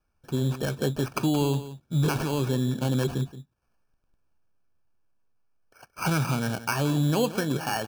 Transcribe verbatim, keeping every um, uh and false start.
and stuff, like just cool visuals and animations. Hunter x Hunter, I know a friend who has